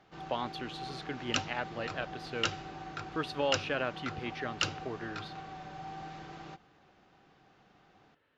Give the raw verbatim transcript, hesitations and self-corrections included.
sponsors. This is going to be an ad-light episode. First of all, shout out to you Patreon supporters.